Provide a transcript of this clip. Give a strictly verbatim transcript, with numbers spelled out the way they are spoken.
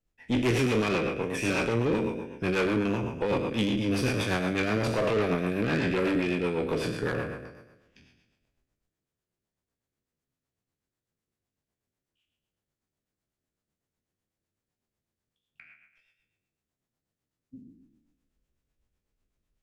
Y eso es lo malo, porque si la pongo, me duermo, o, y, y no sé, o sea, me dan las cuatro de la mañana y yo he vivido cosas peores.